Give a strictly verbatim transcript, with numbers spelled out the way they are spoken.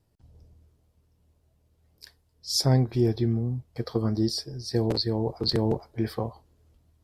cinq via du Mont quatre-vingt-dix, zéro zéro zéro à Belfort